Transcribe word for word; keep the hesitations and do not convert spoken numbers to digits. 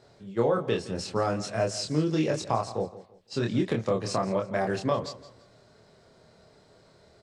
your business runs as smoothly as possible so that you can focus on what matters most.